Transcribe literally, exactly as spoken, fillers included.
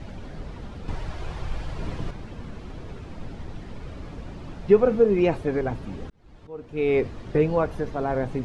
Yo preferiría hacer el así, porque tengo acceso a largas